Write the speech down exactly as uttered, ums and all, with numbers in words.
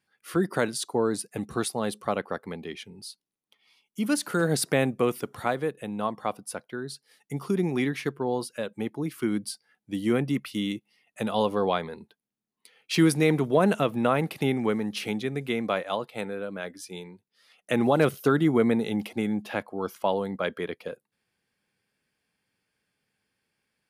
free credit scores, and personalized product recommendations. Eva's career has spanned both the private and nonprofit sectors, including leadership roles at Maple Leaf Foods, the U N D P, and Oliver Wyman. She was named one of nine Canadian women changing the game by Elle Canada magazine, and one of thirty women in Canadian tech worth following by BetaKit.